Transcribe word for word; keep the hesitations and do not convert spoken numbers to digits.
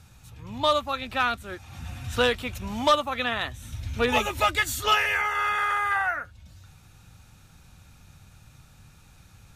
motherfucking concert. Slayer kicks motherfucking ass. What do you think? Motherfucking Slayer!